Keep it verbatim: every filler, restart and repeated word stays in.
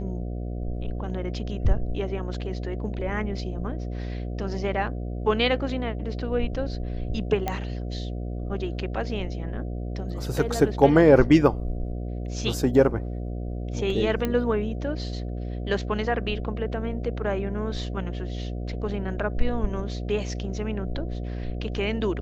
cuando era chiquita y hacíamos que esto de cumpleaños y demás. Entonces era poner a cocinar estos huevitos y pelarlos. Oye, y qué paciencia, ¿no? Entonces, o sea, se, se come pelas. hervido. Sí. No se hierve. Se okay. hierven los huevitos, los pones a hervir completamente por ahí unos, bueno, esos se cocinan rápido, unos diez, quince minutos, que queden duros.